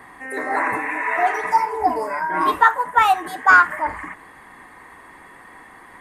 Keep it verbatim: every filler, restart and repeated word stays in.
Hindi pa ko pa, hindi pa ako.